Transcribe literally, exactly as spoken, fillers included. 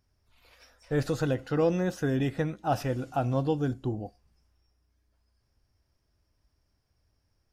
Estos electrones se dirigen hacia el ánodo del tubo.